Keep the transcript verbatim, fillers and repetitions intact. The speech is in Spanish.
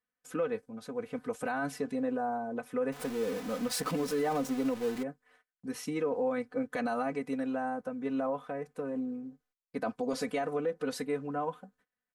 flores. No sé, por ejemplo, Francia tiene la, la flor esta que no, no sé cómo se llama, así que no podría decir, o, o en, en Canadá que tienen la, también la hoja esto del, que tampoco sé qué árbol es, pero sé que es una hoja.